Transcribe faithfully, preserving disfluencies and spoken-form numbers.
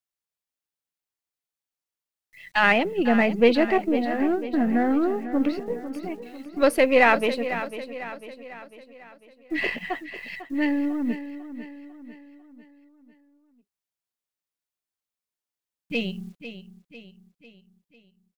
Ai, amiga, mas vegetariana, não, não precisa você, você virar vegetariana. Não, amiga. Sim, sim, sim, sim, sim.